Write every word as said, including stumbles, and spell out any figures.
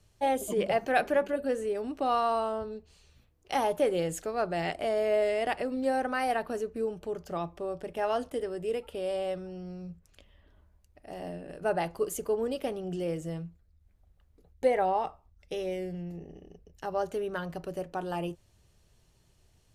Eh sì, è pro- proprio così, un po'. Eh, tedesco, vabbè, eh, era, il mio ormai era quasi più un purtroppo, perché a volte devo dire che, mh, eh, vabbè, co- si comunica in inglese, però ehm, a volte mi manca poter parlare